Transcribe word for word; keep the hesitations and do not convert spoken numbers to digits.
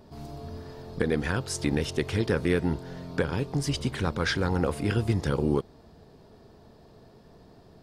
Wenn im Herbst die Nächte kälter werden, bereiten sich die Klapperschlangen auf ihre Winterruhe.